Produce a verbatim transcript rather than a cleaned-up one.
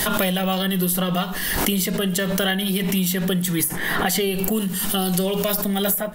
हा पहिला भाग आणि दुसरा भाग तीनशे पंच्याहत्तर आणि हे तीनशे पंचवीस असे एकूण जवळपास तुम्हाला सात